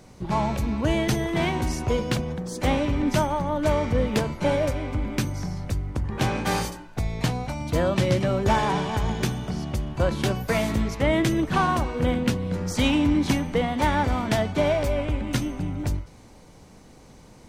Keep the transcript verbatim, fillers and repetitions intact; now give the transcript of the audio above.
Home with lipstick stains all over your face. Tell me no lies, 'cause your friend's been calling. Seems you've been out on a date.